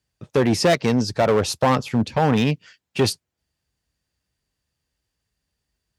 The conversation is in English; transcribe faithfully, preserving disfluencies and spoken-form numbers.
thirty seconds, got a response from Tony. Just